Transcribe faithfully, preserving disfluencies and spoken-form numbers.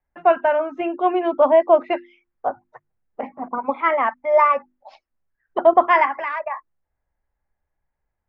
Faltaron cinco minutos de cocción. Pues, vamos a la playa, vamos a la playa.